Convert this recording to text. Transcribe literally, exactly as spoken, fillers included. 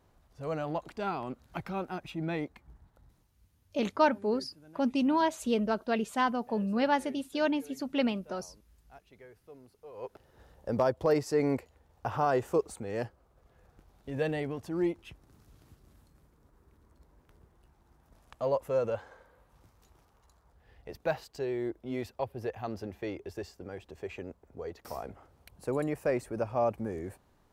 So when I lock down, I can't actually make... El corpus continúa siendo actualizado con nuevas ediciones y suplementos. And by placing a high foot smear, you're then able to reach a lot further. It's best to use opposite hands and feet, as this is the most efficient way to climb. So when you're faced with a hard move,